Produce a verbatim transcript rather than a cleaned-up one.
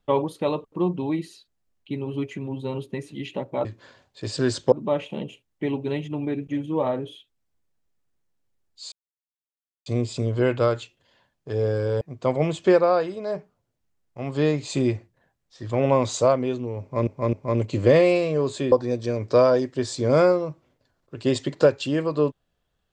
jogos que ela produz, que nos últimos anos tem se destacado Não sei se eles podem. bastante pelo grande número de usuários. Sim, sim, verdade. É, então vamos esperar aí, né? Vamos ver se, se vão lançar mesmo ano, ano, ano que vem ou se podem adiantar aí para esse ano, porque a expectativa do,